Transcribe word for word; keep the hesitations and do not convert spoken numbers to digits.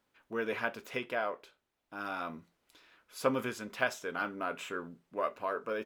where they had to take out um, some of his intestine. I'm not sure what part, but they